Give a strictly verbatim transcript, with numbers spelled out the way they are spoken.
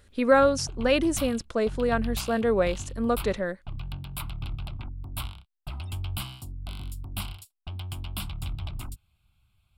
He rose, laid his hands playfully on her slender waist, and looked at her.